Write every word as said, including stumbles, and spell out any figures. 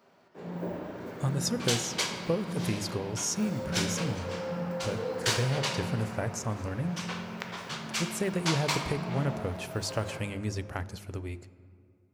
On the surface, both of these goals seem pretty similar, but could they have different effects on learning? Let's say that you had to pick one approach for structuring your music practice for the week.